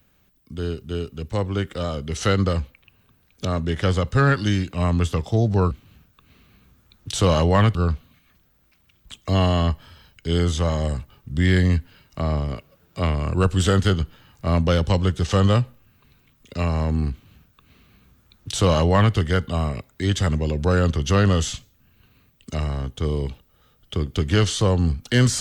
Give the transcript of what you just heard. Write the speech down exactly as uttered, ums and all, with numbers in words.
the the, the public uh, defender uh, because apparently uh, Mister Kohlberg, so I wanted her, uh, is uh, being uh, uh, represented uh, by a public defender. Um, so I wanted to get uh, H. Hannibal O'Brien to join us uh, to to to give some insight.